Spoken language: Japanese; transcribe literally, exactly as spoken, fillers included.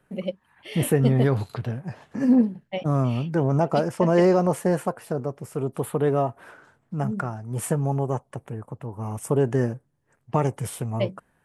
で、偽ニューヨークで。はい。うん。でもなんか、その映画の制作者だとすると、それがなうん。んか偽物だったということが、それでバレてしまう。はい。